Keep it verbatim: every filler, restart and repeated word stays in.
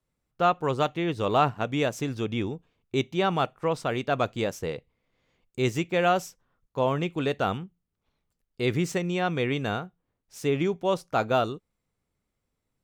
টা প্ৰজাতিৰ জলাহ হাবি আছিল যদিও এতিয়া মাত্ৰ চাৰিটা বাকী আছে: Aegiceras corniculatum, Avicennia Marina, চেৰিওপছ tagal,